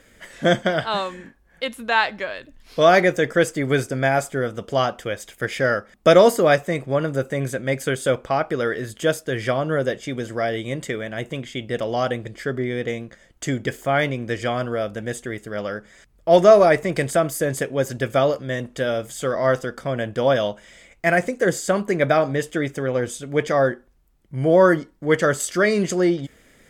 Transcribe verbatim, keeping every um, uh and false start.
um, it's that good. Well, Agatha Christie was the master of the plot twist, for sure. But also, I think one of the things that makes her so popular is just the genre that she was writing into, and I think she did a lot in contributing to defining the genre of the mystery thriller. Although I think in some sense it was a development of Sir Arthur Conan Doyle, and I think there's something about mystery thrillers which are more, which are strangely